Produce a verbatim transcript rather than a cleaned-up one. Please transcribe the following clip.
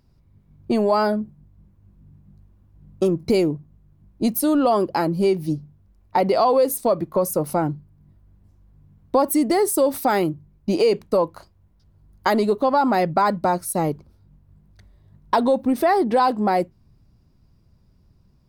him wan him tail. E too long and heavy. I dey always fall because of am. But e dey so fine, the ape talk, and e go cover my bad backside. I go prefer drag my